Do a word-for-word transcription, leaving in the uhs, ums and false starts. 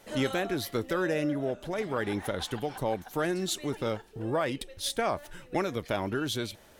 The event is the third annual playwriting festival called Friends with the Right Stuff. One of the founders is